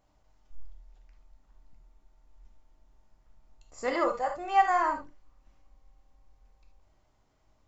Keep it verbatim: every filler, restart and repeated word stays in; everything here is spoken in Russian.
салют отмена